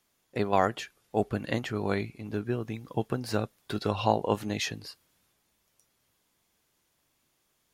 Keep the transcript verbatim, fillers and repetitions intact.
A large, open entryway in the building opens up to the Hall of Nations.